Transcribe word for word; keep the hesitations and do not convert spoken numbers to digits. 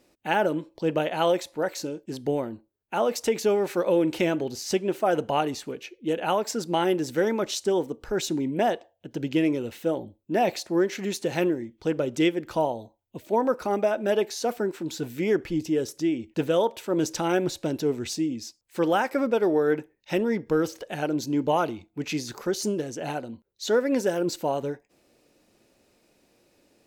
Adam, played by Alex Brexa, is born. Alex takes over for Owen Campbell to signify the body switch, yet Alex's mind is very much still of the person we met at the beginning of the film. Next, we're introduced to Henry, played by David Call, a former combat medic suffering from severe P T S D, developed from his time spent overseas. For lack of a better word, Henry birthed Adam's new body, which he's christened as Adam. Serving as Adam's father,